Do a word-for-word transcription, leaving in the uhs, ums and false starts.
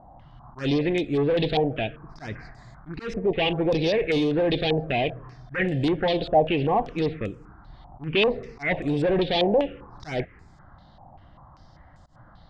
while using a user-defined stack. In case if you configure here a user-defined stack, then default stack is not useful. In case of user-defined stack,